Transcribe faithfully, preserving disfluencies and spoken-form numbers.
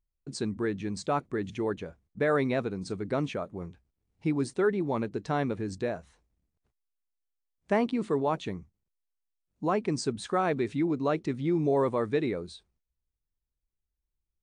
Hudson Bridge in Stockbridge, Georgia, bearing evidence of a gunshot wound. He was thirty-one at the time of his death. Thank you for watching. Like and subscribe if you would like to view more of our videos.